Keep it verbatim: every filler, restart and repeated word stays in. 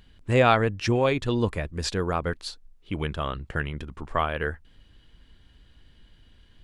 "They are a joy to look at, Mister Roberts," he went on, turning to the proprietor.